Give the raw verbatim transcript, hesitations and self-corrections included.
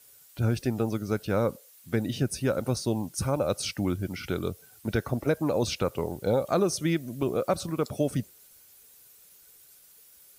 da habe ich denen dann so gesagt, ja, wenn ich jetzt hier einfach so einen Zahnarztstuhl hinstelle, mit der kompletten Ausstattung, ja, alles wie absoluter Profi,